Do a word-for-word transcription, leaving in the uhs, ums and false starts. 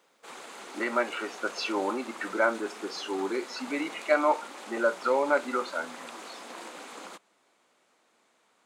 Le manifestazioni di più grande spessore si verificano nella zona di Los Angeles.